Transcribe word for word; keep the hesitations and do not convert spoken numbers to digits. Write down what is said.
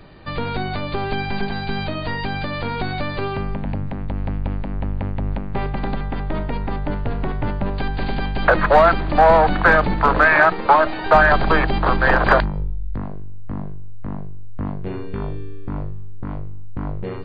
It's one small step for man, one giant leap for mankind.